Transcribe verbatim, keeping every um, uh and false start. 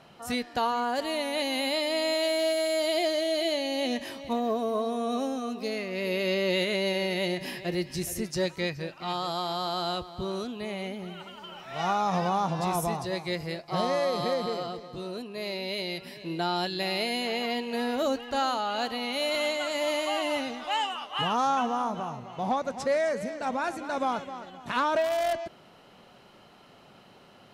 सितारे होंगे अरे जिस जगह आपने वाह वाह वाह जिस जगह आपने नालैन उतारे। वाह वाह वाह बहुत अच्छे, जिंदाबाद जिंदाबाद।